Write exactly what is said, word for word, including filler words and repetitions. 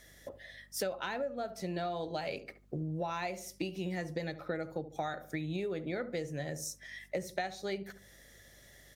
So I would love to know, like, why speaking has been a critical part for you and your business, especially